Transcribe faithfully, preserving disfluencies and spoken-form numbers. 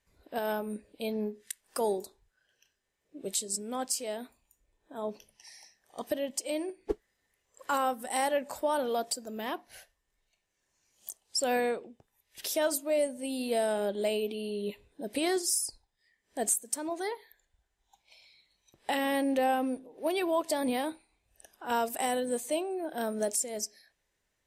um, in gold, which is not here. I'll, I'll put it in. I've added quite a lot to the map. So here's where the uh, lady appears. That's the tunnel there. And um, when you walk down here, I've added a thing um, that says